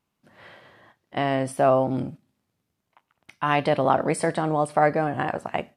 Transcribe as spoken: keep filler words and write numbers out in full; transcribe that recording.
And so I did a lot of research on Wells Fargo, and I was like,